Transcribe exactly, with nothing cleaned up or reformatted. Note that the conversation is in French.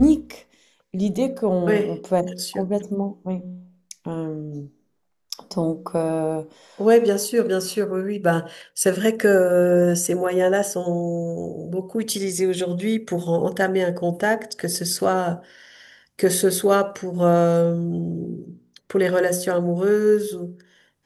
unique. L'idée qu'on on Oui, peut bien être sûr. complètement, oui. Euh, donc, euh, Oui, bien sûr, bien sûr, oui, oui. Ben, c'est vrai que euh, ces moyens-là sont beaucoup utilisés aujourd'hui pour en- entamer un contact, que ce soit que ce soit pour euh, pour les relations amoureuses